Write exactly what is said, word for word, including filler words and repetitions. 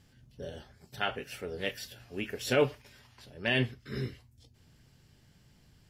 the topics for the next week or so. So, amen.